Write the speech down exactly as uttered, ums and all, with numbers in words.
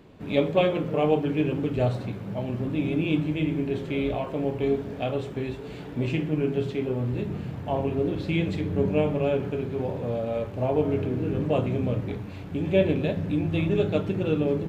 Employment probability ரொம்ப ஜாஸ்தி. அவங்களுக்கு வந்து any engineering industry, automotive, aerospace, machine tool இண்டஸ்ட்ரியில் வந்து அவங்களுக்கு வந்து சிஎன்சி ப்ரோக்ராமராக இருக்கிறதுக்கு ப்ராபபிலிட்டி வந்து ரொம்ப அதிகமாக இருக்குது. இங்கேன்னு இல்லை, இந்த இதில் கற்றுக்கிறதுல வந்து